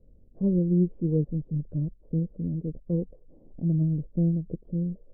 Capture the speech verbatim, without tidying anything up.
How relieved she was when she had got safely under the oaks and among the fern of the chase.